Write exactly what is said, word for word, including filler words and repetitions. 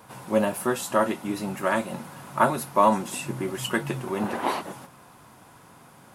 When I first started using Dragon, I was bummed to be restricted to Windows.